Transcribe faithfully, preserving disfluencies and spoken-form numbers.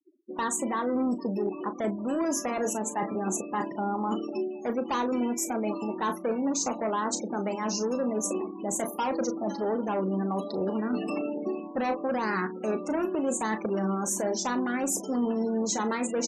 para se dar líquido até duas horas antes da criança ir para a cama. Evitar alimentos também como cafeína e chocolate, que também ajuda nesse, nessa falta de controle da urina noturna. Procurar é, tranquilizar a criança, jamais punir, jamais deixar